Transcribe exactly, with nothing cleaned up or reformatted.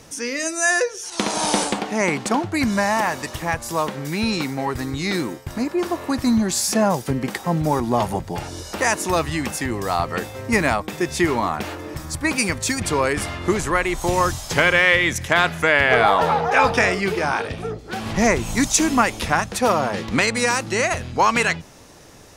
Seeing this? Hey, don't be mad that cats love me more than you. Maybe look within yourself and become more lovable. Cats love you too, Robert. You know, to chew on. Speaking of chew toys, who's ready for today's cat fail? Okay, you got it. Hey, you chewed my cat toy. Maybe I did. Want me to